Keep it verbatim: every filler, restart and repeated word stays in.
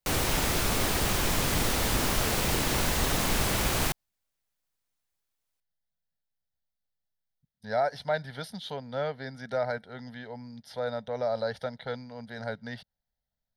Ja, ich meine, die wissen schon, ne, wen sie da halt irgendwie um zweihundert Dollar erleichtern können und wen halt nicht.